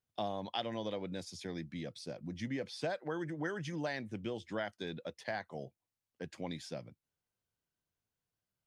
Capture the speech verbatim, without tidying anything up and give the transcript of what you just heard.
um, I don't know that I would necessarily be upset. Would you be upset? Where would you where would you land if the Bills drafted a tackle at twenty-seven?